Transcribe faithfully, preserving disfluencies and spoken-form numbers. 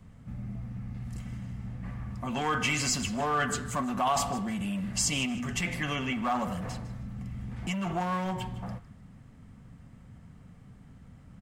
Our Lord Jesus' words from the gospel reading seem particularly relevant. In the world,